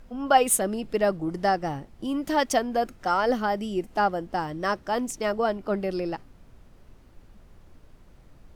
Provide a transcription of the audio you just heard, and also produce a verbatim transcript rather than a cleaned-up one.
ಮುಂಬೈ ಸಮೀಪಿರ ಗುಡ್ದಾಗ ಇಂಥಾ ಛಂದದ್ ಕಾಲ್‌ಹಾದಿ ಇರ್ತಾವಂತ ನಾ ಕನ್ಸ್‌ನ್ಯಾಗೂ ಅನ್ಕೊಂಡಿರ್ಲಿಲ್ಲ.